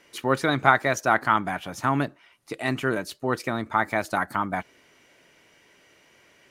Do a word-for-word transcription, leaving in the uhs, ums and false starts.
sportsgamblingpodcast.com backslash helmet to enter. That's sportsgamblingpodcast.com backslash